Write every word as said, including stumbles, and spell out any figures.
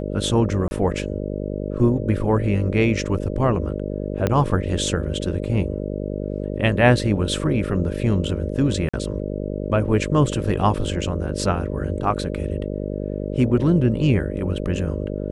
a soldier of fortune, who, before he engaged with the Parliament, had offered his service to the king. And as he was free from the fumes of enthusiasm, by which most of the officers on that side were intoxicated, he would lend an ear, it was presumed,